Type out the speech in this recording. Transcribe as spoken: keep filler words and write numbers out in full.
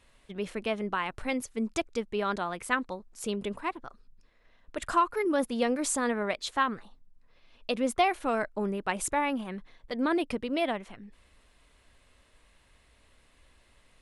To be forgiven by a prince vindictive beyond all example seemed incredible. But Cochrane was the younger son of a rich family. It was therefore only by sparing him that money could be made out of him.